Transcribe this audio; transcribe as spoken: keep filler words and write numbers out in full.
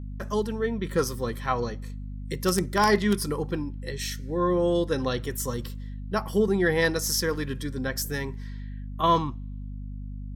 Elden Ring because of like how like it doesn't guide you. It's an open-ish world, and like it's like not holding your hand necessarily to do the next thing. Um,